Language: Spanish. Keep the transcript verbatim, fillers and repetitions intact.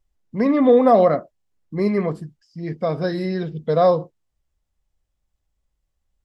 Mínimo una hora, mínimo, si, si estás ahí desesperado.